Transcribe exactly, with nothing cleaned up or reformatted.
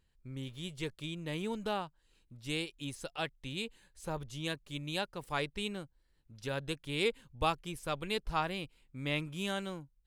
मिगी जकीन नेईं होंदा जे इस हट्टी सब्जियां किन्नियां किफायती न जद् के बाकी सभनें थाह्‌रें मैंह्‌गियां न!